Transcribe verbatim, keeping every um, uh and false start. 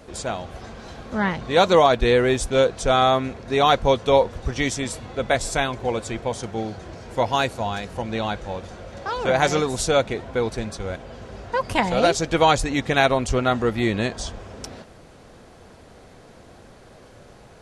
itself. Right. The other idea is that um, the iPod dock produces the best sound quality possible for hi-fi from the iPod. Oh, so it has a little circuit built into it. Okay. So that's a device that you can add on to a number of units.